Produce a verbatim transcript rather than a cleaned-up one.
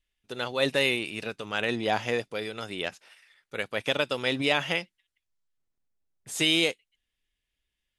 unas vueltas y, y retomar el viaje después de unos días. Pero después que retomé el viaje, sí,